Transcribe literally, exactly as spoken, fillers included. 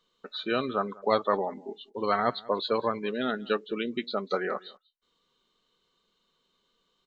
accions en quatre bombos, ordenats pel seu rendiment en Jocs Olímpics anteriors.